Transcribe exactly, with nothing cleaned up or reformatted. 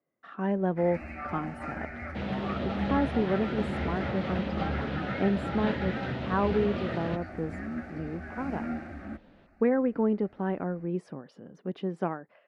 high-level concept. Because we want to be smart with our time and smart with how we develop this new product. Where are we going to apply our resources, which is our